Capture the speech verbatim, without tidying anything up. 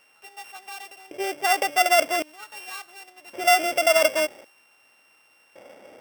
చౌటప్పల్ వరకు నూట యాభై ఎనిమిది కిలోమీటర్ల వరకు